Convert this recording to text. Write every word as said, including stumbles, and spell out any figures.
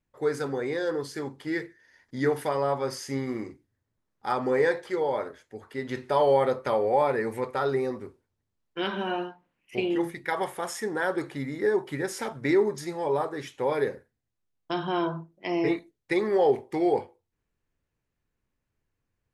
coisa amanhã, não sei o quê. E eu falava assim, amanhã que horas? Porque de tal hora a tal hora eu vou estar lendo. Aham, Porque eu sim. ficava fascinado, eu queria, eu queria saber o desenrolar da história. Aham, é. Tem, tem um autor